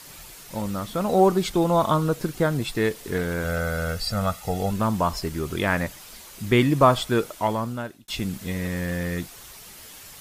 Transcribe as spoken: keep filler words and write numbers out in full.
Ondan sonra orada işte onu anlatırken de işte e, Sinan Akkol ondan bahsediyordu. Yani belli başlı alanlar için e,